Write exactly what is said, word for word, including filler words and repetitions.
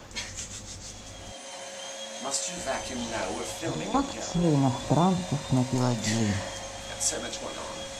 Must you vacuum now? We're filming. Вот все иностранцев на пилотдень.